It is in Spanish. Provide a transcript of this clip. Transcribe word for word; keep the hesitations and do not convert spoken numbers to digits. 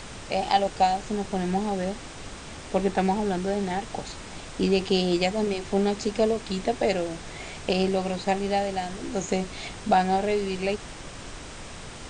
eh, alocada si nos ponemos a ver, porque estamos hablando de Narcos y de que ella también fue una chica loquita, pero eh, logró salir adelante. Entonces van a revivir la